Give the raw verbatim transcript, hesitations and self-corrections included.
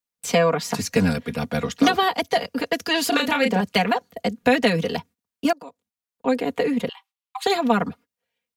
seurassa. Siis kenelle pitää perustella? No vaan, että, että jos sä menet ravintolaan terve, että pöytä yhdelle. Joko oikein, että yhdelle. Onko se ihan varma?